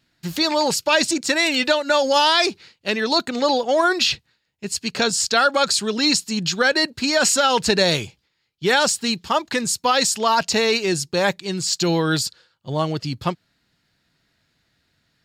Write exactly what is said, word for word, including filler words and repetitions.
If you're feeling a little spicy today and you don't know why, and you're looking a little orange, it's because Starbucks released the dreaded P S L today. Yes, the pumpkin spice latte is back in stores, along with the pumpkin